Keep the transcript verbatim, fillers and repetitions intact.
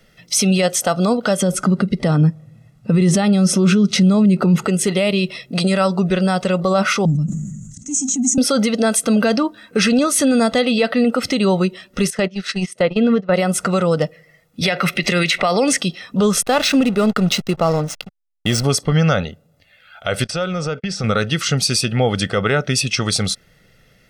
в семье отставного казацкого капитана. В Рязани он служил чиновником в канцелярии генерал-губернатора Балашова. В тысяча восемьсот девятнадцатом году женился на Наталье Яковлевне-Ковтыревой, происходившей из старинного дворянского рода. Яков Петрович Полонский был старшим ребенком четы Полонских. Из воспоминаний. Официально записан родившимся седьмого декабря тысяча восемьсот